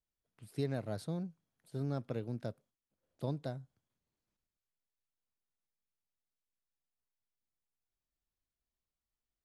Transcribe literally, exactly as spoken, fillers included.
Pues tiene razón. Es una pregunta tonta.